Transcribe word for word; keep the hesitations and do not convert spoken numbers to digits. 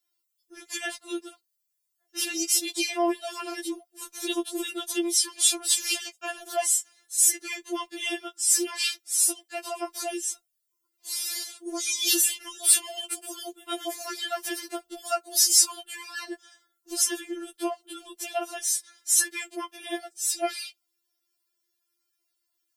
Je l'expliquais en une radio, vous pouvez retrouver notre émission sur le sujet à l'adresse c d point p m slash cent quatre-vingt-treize. Oui, c'est nous, ce moment de boulot que maintenant envoyer la télé d'un ton raccourcissant du U R L. Vous avez eu le temps de noter l'adresse c d point p m slash